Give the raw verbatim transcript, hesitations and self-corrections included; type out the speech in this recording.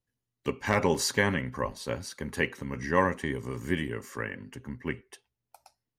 The paddle scanning process can take the majority of a video frame to complete.